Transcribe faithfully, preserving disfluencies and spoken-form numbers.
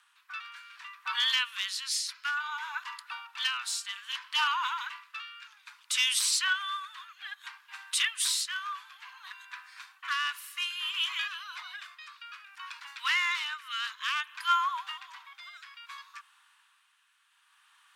Love is a spark lost in the dark. Too soon, too soon, I feel wherever I go.